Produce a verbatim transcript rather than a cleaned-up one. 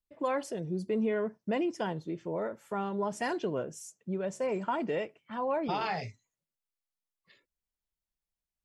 Larson, who's been here many times before from Los Angeles, U S A. Hi, Dick. How are you? Hi.